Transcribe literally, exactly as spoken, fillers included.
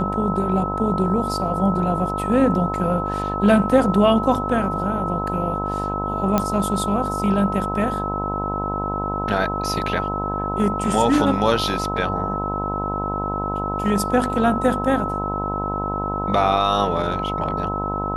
peau de, la peau de l'ours avant de l'avoir tué. Donc euh, l'Inter doit encore perdre, hein. Donc euh, on va voir ça ce soir si l'Inter perd. Ouais, c'est clair. Et tu moi, suis, au fond de moi, j'espère. Hein. Tu espères que l'Inter perde? Bah ouais, j'aimerais bien.